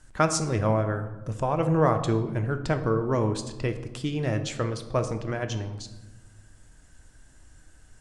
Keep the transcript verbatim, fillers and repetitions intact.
Constantly, however, the thought of Naratu and her temper rose to take the keen edge from his pleasant imaginings.